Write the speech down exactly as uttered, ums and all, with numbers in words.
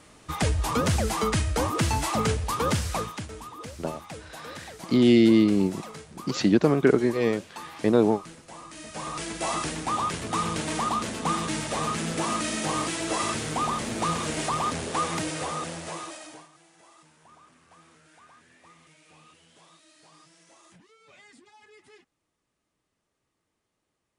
nada. Y, y sí, yo también creo que en algún